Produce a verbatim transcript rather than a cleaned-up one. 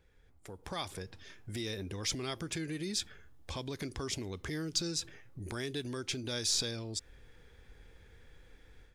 for profit via endorsement opportunities, public and personal appearances, branded merchandise sales,